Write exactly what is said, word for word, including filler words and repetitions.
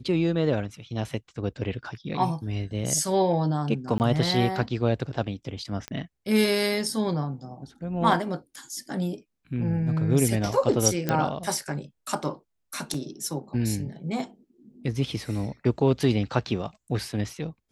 一応有名ではあるんですよ。日生ってとこで取れる牡蠣が有名で。そうなんだね。結構毎年牡蠣小屋とか食べに行ったりしてますね。ええ、そうなんだ。それも、まあでも確かに、うん、なんかグルメな方だったら。確かに、かと、牡蠣、そうかもしれないね。うん、ぜひその旅行ついでに牡蠣はおすすめですよ。